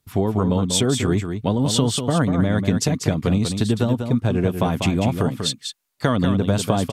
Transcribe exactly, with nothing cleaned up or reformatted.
for remote surgery, while also spurring American tech companies to develop competitive five G offerings. Currently, the best five